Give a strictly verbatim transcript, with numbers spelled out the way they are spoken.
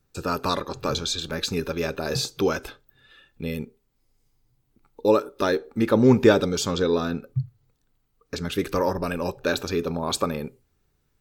se tämä tarkoittaisi, jos esimerkiksi niiltä vietäisi tuet, niin ole, tai mikä mun tietämys on sellainen esimerkiksi Viktor Orbanin otteesta siitä maasta, niin